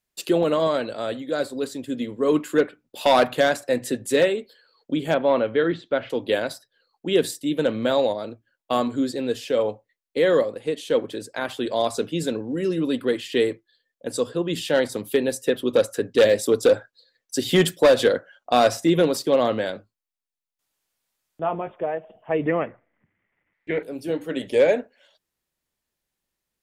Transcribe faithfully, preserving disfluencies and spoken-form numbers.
What's going on? Uh, you guys are listening to the Road Trip Podcast, and today we have on a very special guest. We have Stephen Amell on, um, who's in the show Arrow, the hit show, which is actually awesome. He's in really, really great shape, and so he'll be sharing some fitness tips with us today. So it's a it's a huge pleasure. Uh, Stephen, what's going on, man? Not much, guys. How you doing? I'm doing pretty good.